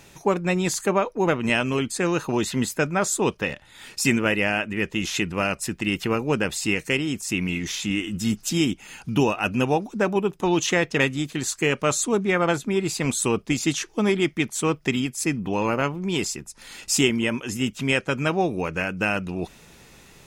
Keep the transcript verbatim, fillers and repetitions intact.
рекордно-низкого уровня ноль целых восемьдесят одна сотая. С января две тысячи двадцать третьего года все корейцы, имеющие детей до одного года, будут получать родительское пособие в размере семьсот тысяч вон или пятьсот тридцать долларов в месяц. Семьям с детьми от одного года до двух